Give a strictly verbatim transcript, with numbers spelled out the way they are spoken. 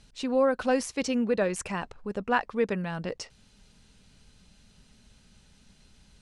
She wore a close-fitting widow's cap with a black ribbon round it.